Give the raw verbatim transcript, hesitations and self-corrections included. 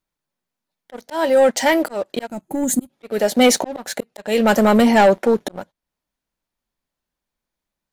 Portaal Your Tango jagab kuus nippi, kuidas mees kuumaks kütta ka ilma tema meheaud puutumata.